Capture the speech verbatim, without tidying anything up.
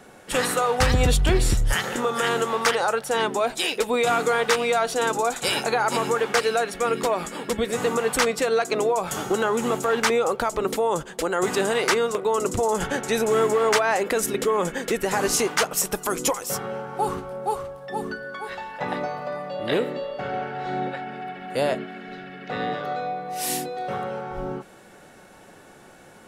Trust so when you in the streets. Keep my mind and my money all the time, boy. If we all grind, then we all shine, boy. I got my brother back like the spinal cord. We present that money to each other like in the war. When I reach my first meal, I'm copping the phone. When I reach a hundred M's, I'm going to porn. Just world worldwide and constantly growing. This is how the shit drops. It's the first choice. Woo, woo, woo, woo. New? Yeah.